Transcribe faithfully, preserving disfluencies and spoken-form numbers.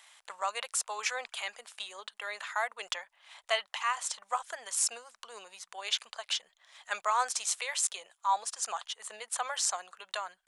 The rugged exposure in camp and field during the hard winter that had passed had roughened the smooth bloom of his boyish complexion, and bronzed his fair skin almost as much as a midsummer sun could have done.